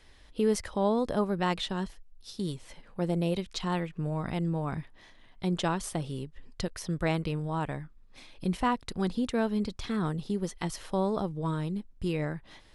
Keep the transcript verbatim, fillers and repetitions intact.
He was called over Bagshot Heath, where the native chattered more and more, and Joss Sahib took some brandy and water. In fact, when he drove into town, he was as full of wine, beer,